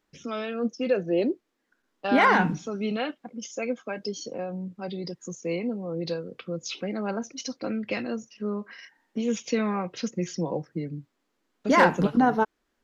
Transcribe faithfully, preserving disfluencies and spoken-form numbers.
Mal, wenn wir uns wiedersehen. Ähm, Ja, Sabine, hat mich sehr gefreut, dich ähm, heute wieder zu sehen und mal wieder drüber zu sprechen. Aber lass mich doch dann gerne so dieses Thema fürs nächste Mal aufheben. Was ja, hältst du davon? wunderbar.